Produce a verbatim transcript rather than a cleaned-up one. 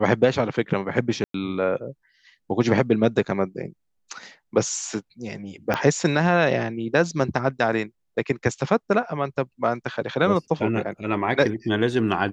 ما بحبهاش على فكره، ما بحبش ال... ما كنتش بحب الماده كماده يعني. بس يعني بحس انها يعني لازم أن تعدي علينا، لكن كاستفدت لا، ما انت ما انت خلي خلينا بس نتفق انا يعني. انا معاك لا. ان احنا لازم نعدي